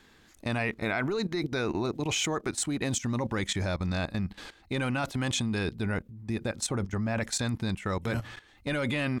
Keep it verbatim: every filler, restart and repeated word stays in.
And I and I really dig the little short but sweet instrumental breaks you have in that. And, you know, not to mention the, the, the that sort of dramatic synth intro. But, yeah. you know, again,